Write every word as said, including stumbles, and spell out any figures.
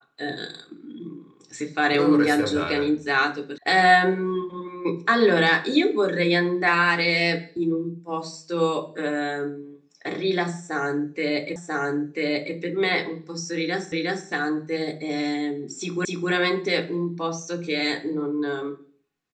Ehm, se fare Dove un vorresti viaggio andare? organizzato per ehm, allora io vorrei andare in un posto, ehm, rilassante e sante e per me un posto rilass rilassante è sicu sicuramente un posto che non